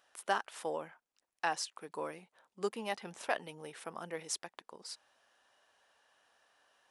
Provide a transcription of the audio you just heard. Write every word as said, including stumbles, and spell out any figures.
"What's that for?" asked Grigori, looking at him threateningly from under his spectacles.